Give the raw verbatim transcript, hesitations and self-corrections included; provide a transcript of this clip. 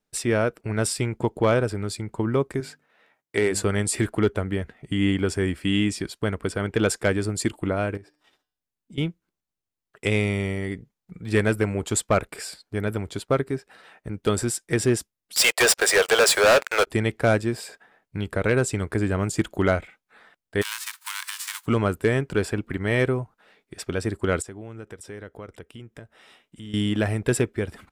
ciudad, unas cinco cuadras, unos cinco bloques, eh, son en círculo también. Y los edificios, bueno, pues obviamente las calles son circulares. Y eh, llenas de muchos parques, llenas de muchos parques. Entonces ese es sitio especial de la ciudad no tiene calles ni carreras, sino que se llaman circular. Entonces, el círculo más dentro es el primero, y después la circular segunda, tercera, cuarta, quinta, y la gente se pierde un